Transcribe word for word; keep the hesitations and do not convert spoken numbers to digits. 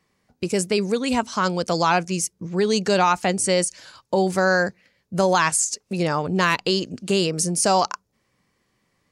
because they really have hung with a lot of these really good offenses over the last, you know, not eight games. And so